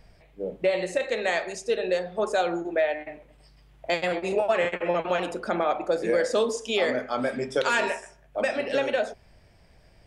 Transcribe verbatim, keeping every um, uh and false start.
Yeah. Then the second night, we stood in the hotel room and and we wanted more money to come out because we yeah. were so scared. I mean, I met me tell you this. Let me, let me just